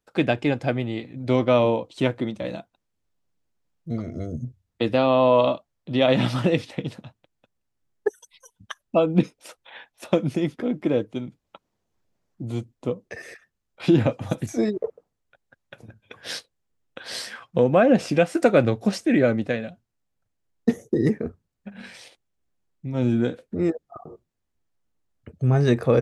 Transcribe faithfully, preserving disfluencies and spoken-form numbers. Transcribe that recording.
服だけのために動画を開くみたいな。うんうん。枝に謝れみたいな。さんねん、さんねんかんくらいやってんの。ずっと。やばい。つい、お前ら知らせとか残してるやん、みたいな。いや、マジで。いやマジでかわい